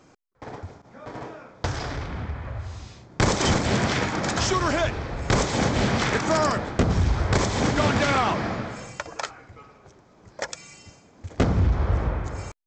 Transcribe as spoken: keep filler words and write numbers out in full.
Shooter hit! Confirmed! Gone down!